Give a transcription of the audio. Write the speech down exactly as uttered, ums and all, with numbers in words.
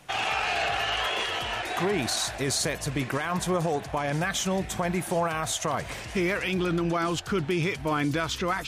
Greece is set to be ground to a halt by a national twenty-four hour strike. Here, England and Wales could be hit by industrial action.